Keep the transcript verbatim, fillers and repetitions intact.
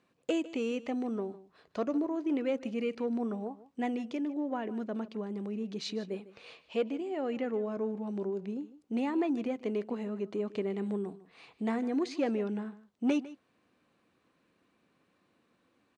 ĩtĩĩte mũno tondũ mũrũthi nĩ wetigĩrĩtwo mũno na ningĩ nĩguo warĩ mũthamaki wa nyamũ iria ingĩ ciothe. Hĩndĩ ĩrĩa yoire rũũa rũu rwa mũrũthi nĩ yamenyire atĩ nĩ kũheo gĩtĩo kĩnene mũno na nyamũ ciamĩona nĩ